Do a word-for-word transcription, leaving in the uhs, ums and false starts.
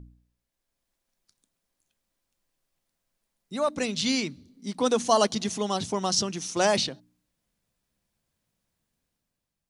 E eu aprendi, e quando eu falo aqui de formação de flecha,